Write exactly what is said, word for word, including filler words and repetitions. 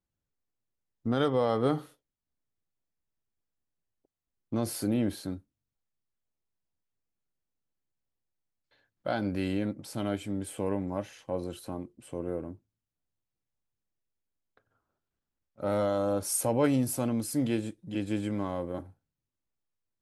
Merhaba abi. Nasılsın, iyi misin? Ben de iyiyim. Sana şimdi bir sorum var. Hazırsan soruyorum. Ee, sabah insanı mısın, gece- gececi mi abi?